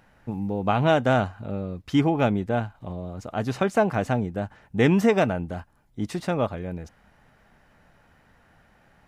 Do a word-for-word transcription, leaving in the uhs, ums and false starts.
뭐 망하다, 어, 비호감이다, 어, 아주 설상가상이다, 냄새가 난다. 이 추천과 관련해서.